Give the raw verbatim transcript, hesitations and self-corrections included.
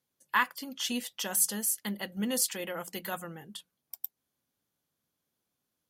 Acting Chief Justice and Administrator of the Government.